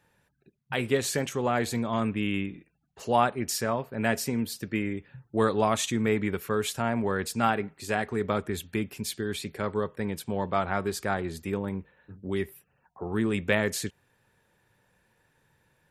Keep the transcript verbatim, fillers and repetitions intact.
I guess, centralizing on the plot itself, and that seems to be where it lost you maybe the first time, where it's not exactly about this big conspiracy cover-up thing. It's more about how this guy is dealing with a really bad situation.